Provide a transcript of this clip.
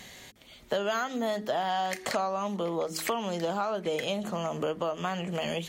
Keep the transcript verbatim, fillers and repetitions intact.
The round meant that Columba was formerly the holiday in Columba, but management